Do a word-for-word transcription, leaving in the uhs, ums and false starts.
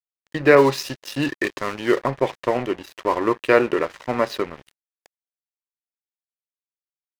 Idaho City est un lieu important de l'histoire locale de la franc-maçonnerie.